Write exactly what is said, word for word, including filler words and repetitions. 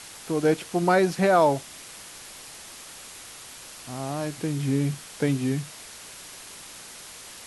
Tudo é tipo mais real. Ah, entendi, entendi.